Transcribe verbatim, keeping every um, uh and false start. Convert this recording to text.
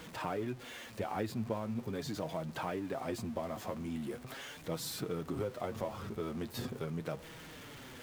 Teil der Eisenbahn und es ist auch ein Teil der Eisenbahnerfamilie. Das äh, gehört einfach äh, mit, äh, mit dabei.